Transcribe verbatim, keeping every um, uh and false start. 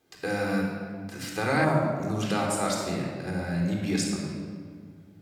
Э, т вторая нужда о Царстве, э, Небесном.